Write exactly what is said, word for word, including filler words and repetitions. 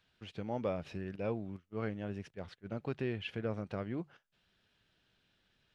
Justement, bah, c'est là où je veux réunir les experts. Parce que d'un côté, je fais leurs interviews.